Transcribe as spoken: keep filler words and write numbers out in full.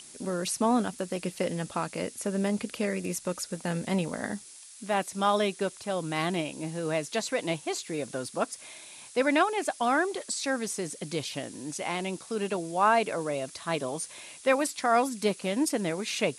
were small enough that they could fit in a pocket, so the men could carry these books with them anywhere. That's Molly Guptill Manning, who has just written a history of those books. They were known as Armed Services Editions and included a wide array of titles. There was Charles Dickens and there was Shakespeare.